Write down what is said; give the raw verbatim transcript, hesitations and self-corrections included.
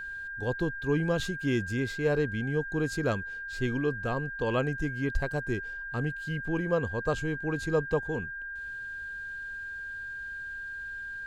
গত ত্রৈমাসিকে যে শেয়ারে বিনিয়োগ করেছিলাম সেগুলোর দাম তলানিতে গিয়ে ঠেকাতে আমি কী পরিমাণ হতাশ হয়ে পড়েছিলাম তখন!